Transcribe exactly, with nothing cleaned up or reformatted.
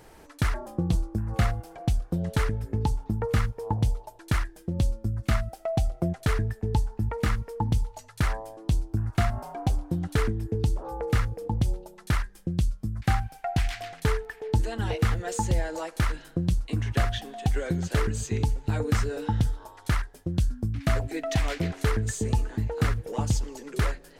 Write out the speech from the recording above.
Then I, I must say I liked the introduction to drugs I received. I was a, a good target for the scene. I, I blossomed into a